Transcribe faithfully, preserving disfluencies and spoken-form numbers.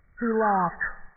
He laughed.